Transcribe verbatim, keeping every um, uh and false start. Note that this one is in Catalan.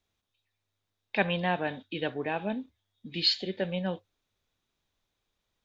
Caminaven i devoraven distretament el